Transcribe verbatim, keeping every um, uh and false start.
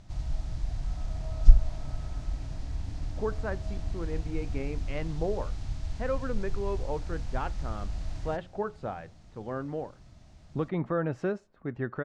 courtside seats to an N B A game, and more. Head over to Michelob Ultra dot com slash courtside to learn more. Looking for an assist with your credit?